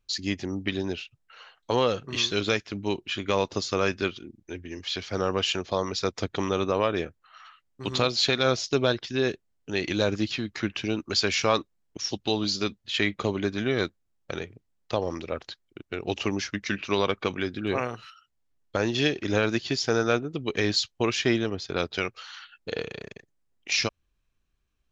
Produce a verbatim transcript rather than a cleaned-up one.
giydiğimi bilinir. Ama Hı. işte özellikle bu işte Galatasaray'dır, ne bileyim işte Fenerbahçe'nin falan mesela takımları da var ya. Hı Bu hı. tarz şeyler aslında belki de hani ilerideki bir kültürün, mesela şu an futbol bizde şey kabul ediliyor ya, hani tamamdır artık. Yani oturmuş bir kültür olarak kabul ediliyor. Aynen. Bence ilerideki senelerde de bu e-spor şeyle mesela atıyorum. e, şu